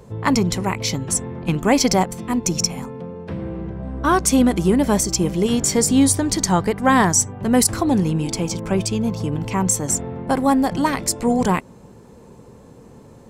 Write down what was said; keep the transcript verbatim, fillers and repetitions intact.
and interactions in greater depth and detail. Our team at the University of Leeds has used them to target R A S, the most commonly mutated protein in human cancers, but one that lacks broad action.